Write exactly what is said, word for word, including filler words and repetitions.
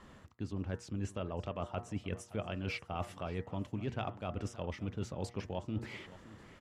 Gesundheitsminister Lauterbach hat sich jetzt für eine straffreie, kontrollierte Abgabe des Rauschmittels ausgesprochen.